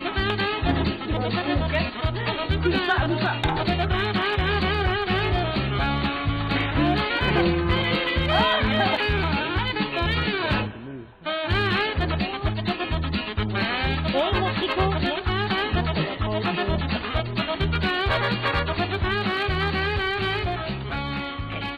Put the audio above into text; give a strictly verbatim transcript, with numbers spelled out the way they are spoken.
Rusak, rusak.